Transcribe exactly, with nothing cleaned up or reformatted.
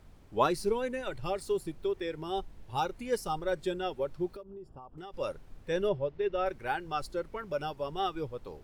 વાઇસરોયને અઢારસો સિત્તોતેરમાં ભારતીય સામ્રાજ્યના વટહુકમની સ્થાપના પર તેનો હોદ્દેદાર ગ્રાન્ડ માસ્ટર પણ બનાવવામાં આવ્યો હતો.